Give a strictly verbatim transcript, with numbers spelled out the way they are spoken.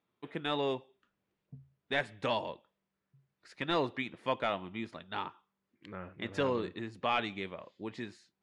Canelo, that's dog. Because Canelo's beating the fuck out of him. He was like, nah. Nah. Until his body gave out, which is